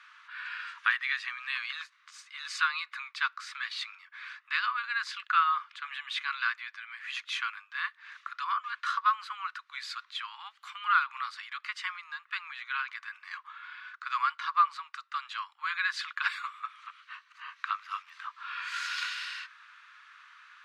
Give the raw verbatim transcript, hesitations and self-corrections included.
아이디가 재밌네요. 일, 일상이 등짝 스매싱님. 내가 왜 그랬을까? 점심시간 라디오 들으며 휴식 취하는데 그동안 왜 타방송을 듣고 있었죠? 콩을 알고 나서 이렇게 재밌는 백뮤직을 알게 됐네요. 그동안 타방송 듣던 저 왜 그랬을까요? 감사합니다.